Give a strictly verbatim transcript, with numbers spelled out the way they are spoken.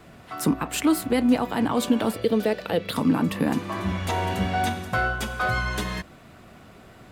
Zum Abschluss werden wir auch einen Ausschnitt aus ihrem Werk Albtraumland hören.